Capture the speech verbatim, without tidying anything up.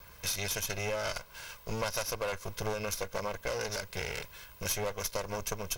Y eso sería un mazazo para el futuro de nuestra comarca, de la que nos iba a costar mucho, mucho